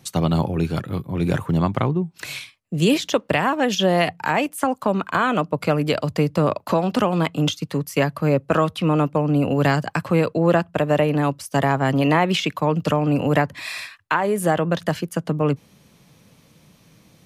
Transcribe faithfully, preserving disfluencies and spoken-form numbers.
stavaného oligar- oligarchu. Nemám pravdu? Vieš čo, práve, že aj celkom áno, pokiaľ ide o tieto kontrolné inštitúcie, ako je protimonopolný úrad, ako je úrad pre verejné obstarávanie, najvyšší kontrolný úrad. Aj za Roberta Fica to boli